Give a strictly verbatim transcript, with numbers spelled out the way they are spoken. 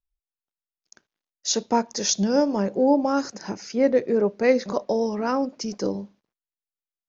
Se pakte sneon mei oermacht har fjirde Europeeske allroundtitel.